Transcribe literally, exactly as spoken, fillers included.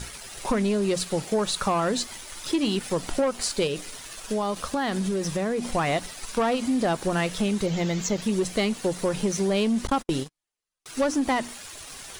Cornelius for horse cars, Kitty for pork steak, while Clem, who is very quiet, brightened up when I came to him and said he was thankful for his lame puppy. Wasn't that